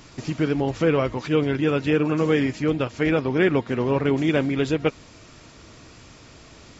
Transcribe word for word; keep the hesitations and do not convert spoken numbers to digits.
O municipio de Monfero acogió en el día de ayer una nueva edición da Feira do Grelo que logró reunir a miles de personas